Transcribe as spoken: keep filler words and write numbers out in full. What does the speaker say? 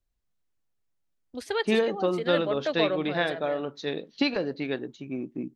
বুঝতে ঠিক পারছিস কি আছে, চল বলছি? নাহলে তাহলে বড্ড দশটাই গরম করি। হয়ে হ্যাঁ, যাবে। কারণ হচ্ছে ঠিক আছে, ঠিক আছে, ঠিকই তুই